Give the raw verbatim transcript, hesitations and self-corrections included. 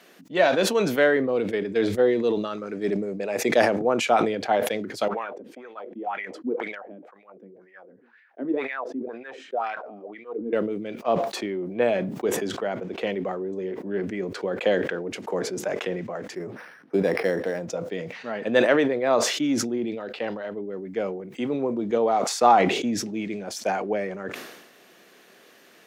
Yeah, this one's very motivated. There's very little non-motivated movement. I think I have one shot in the entire thing because I want it to feel like the audience whipping their head from one thing to the other. Everything else, even in this shot, uh, we motivate our movement up to Ned with his grab of the candy bar really revealed to our character, which of course is that candy bar to who that character ends up being. Right. And then everything else, he's leading our camera everywhere we go. When, even when we go outside, he's leading us that way. And our